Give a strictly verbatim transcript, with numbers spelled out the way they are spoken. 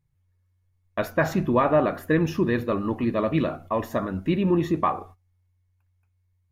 Està situada a l'extrem sud-est del nucli de la vila, al cementiri municipal.